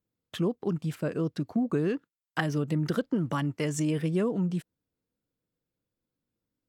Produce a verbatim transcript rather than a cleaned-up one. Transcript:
Club und die verirrte Kugel, also dem dritten Band der Serie um die